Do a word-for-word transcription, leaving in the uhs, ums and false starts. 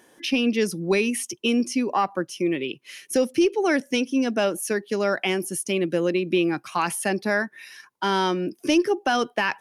changes waste into opportunity. So if people are thinking about circular and sustainability being a cost center, um, think about that